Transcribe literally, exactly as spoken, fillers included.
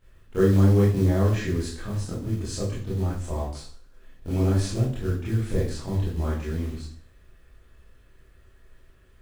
During my waking hours, she was constantly the subject of my thoughts, and when I slept, her dear face haunted my dreams.